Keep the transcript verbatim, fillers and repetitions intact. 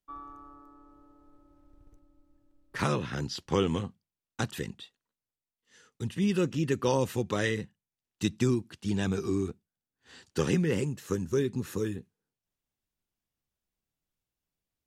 Karl-Hans Pollmer, Advent. Und wieder geht der Gar vorbei, de Tag, die nehme o. Der Himmel hängt von Wolken voll.